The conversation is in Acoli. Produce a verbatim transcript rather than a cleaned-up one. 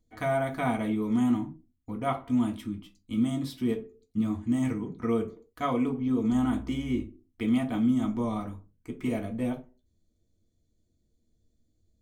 Karakara yo meno odok tung acuc i main street nyo Nehru road ka olup yo meno atir pi mita mia aboro ki pyera adek.